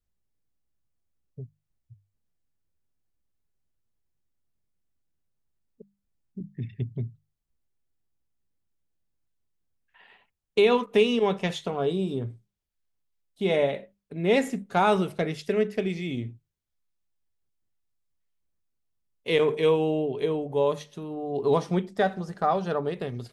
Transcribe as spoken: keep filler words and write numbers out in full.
Eu tenho uma questão aí que é, nesse caso, eu ficaria extremamente feliz de ir. Eu, eu, eu gosto, eu gosto muito de teatro musical, geralmente, né?